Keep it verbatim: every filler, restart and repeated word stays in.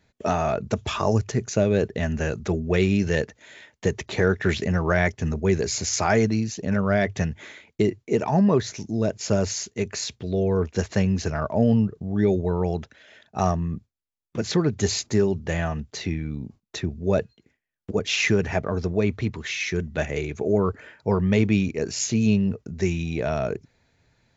uh, the politics of it and the the way that that the characters interact and the way that societies interact, and it it almost lets us explore the things in our own real world, um, but sort of distilled down to to what what should happen, or the way people should behave, or or maybe seeing the uh,